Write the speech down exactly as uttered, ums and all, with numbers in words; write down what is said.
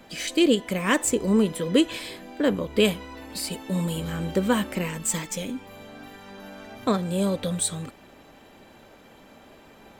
Štyrikrát si umyť zuby, lebo tie si umývam dvakrát za deň. Ale nie o tom som